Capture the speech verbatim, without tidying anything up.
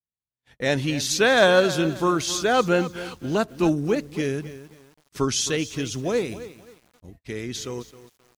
And he says in verse seven, let the wicked forsake his way. Okay, so